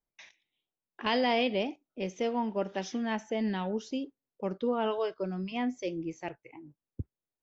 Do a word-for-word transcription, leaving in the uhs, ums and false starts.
Hala ere, ezegonkortasuna zen nagusi Portugalgo ekonomian zein gizartean.